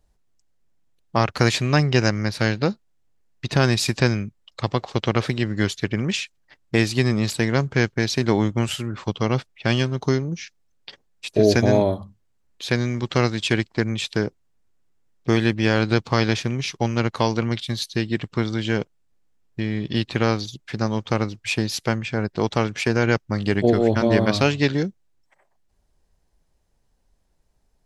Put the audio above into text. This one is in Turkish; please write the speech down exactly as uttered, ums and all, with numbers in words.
Arkadaşından gelen mesajda bir tane sitenin kapak fotoğrafı gibi gösterilmiş. Ezgi'nin Instagram P P'si ile uygunsuz bir fotoğraf yan yana koyulmuş. İşte senin Oha. senin bu tarz içeriklerin işte böyle bir yerde paylaşılmış. Onları kaldırmak için siteye girip hızlıca e, itiraz falan o tarz bir şey, spam işareti o tarz bir şeyler yapman gerekiyor falan diye Oha. mesaj geliyor.